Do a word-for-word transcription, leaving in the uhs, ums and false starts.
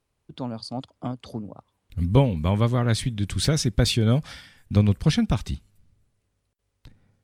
tout en leur centre un trou noir. Bon, ben on va voir la suite de tout ça, c'est passionnant dans notre prochaine partie.